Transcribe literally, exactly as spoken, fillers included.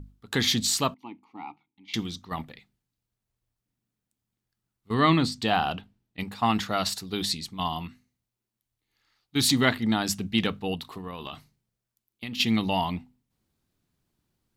because she'd slept like crap and she was grumpy. Verona's dad, in contrast to Lucy's mom, Lucy recognized the beat-up old Corolla, inching along